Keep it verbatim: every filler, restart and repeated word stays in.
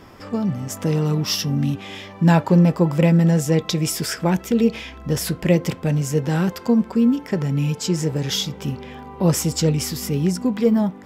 Nestajala u šumi. Nakon nekog vremena zečevi su shvatili da su pretrpani zadatkom koji nikada neće završiti. Osjećali su se izgubljeno